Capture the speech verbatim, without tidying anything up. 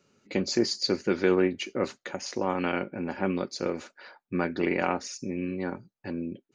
It consists of the village of Caslano and the hamlets of Magliasina and